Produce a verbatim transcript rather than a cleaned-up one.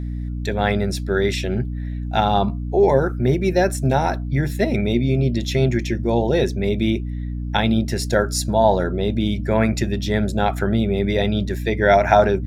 divine inspiration. Um, or maybe that's not your thing. Maybe you need to change what your goal is. Maybe I need to start smaller. Maybe going to the gym's not for me. Maybe I need to figure out how to